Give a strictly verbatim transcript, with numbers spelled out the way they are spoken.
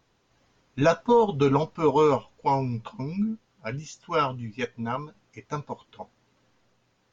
L'apport de l'empereur Quang Trung à l'histoire du Viêt Nam est important.